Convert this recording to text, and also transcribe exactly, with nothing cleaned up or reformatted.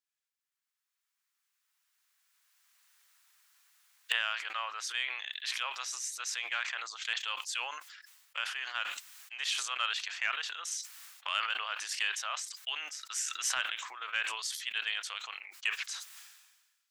Ja, genau, deswegen, ich glaube, das ist deswegen gar keine so schlechte Option, weil Frieren halt nicht sonderlich gefährlich ist, vor allem wenn du halt die Skills hast, und es ist halt eine coole Welt, wo es viele Dinge zu erkunden gibt.